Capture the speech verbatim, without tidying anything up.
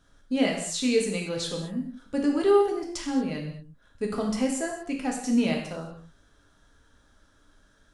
Yes, she is an Englishwoman, but the widow of an Italian, the Contessa di Castagneto.